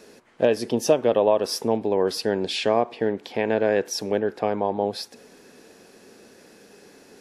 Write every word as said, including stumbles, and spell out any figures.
As you can see, I've got a lot of snowblowers here in the shop. Here in Canada, it's winter time almost.